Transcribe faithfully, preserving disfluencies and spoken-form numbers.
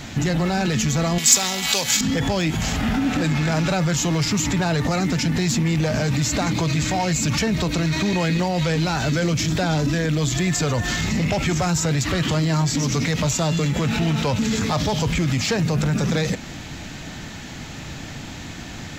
In diagonale ci sarà un salto e poi andrà verso lo scius finale, quaranta centesimi il distacco di Foyst, centotrentuno virgola nove la velocità dello svizzero, un po' più bassa rispetto a Jansrud che è passato in quel punto a poco più di centotrentatré